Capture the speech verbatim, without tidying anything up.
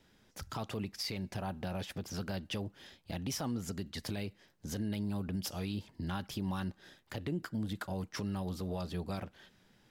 ካቶሊክ ሴንተር አዳራሽ በተዘጋጀው የአዲስ ዓመት ዝግጅት ላይ ዝነኛው ድምጻዊ ናቲማን ከድንቅ ሙዚቃዎቹና ውዝዋዜው ጋር